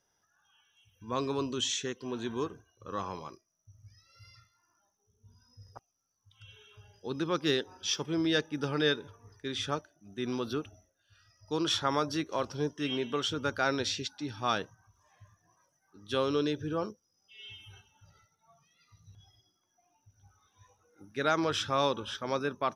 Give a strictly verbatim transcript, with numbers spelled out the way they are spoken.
বঙ্গবন্ধু শেখ মুজিবুর রহমান। উদ্দীপকে শফি মিয়া কী ধরনের কৃষক? দিনমজুর। কোন সামাজিক অর্থনৈতিক নির্ভরশীলতার কারণে সৃষ্টি হয় যৌন নিপীড়ন? গ্রাম ও শহর সমাজের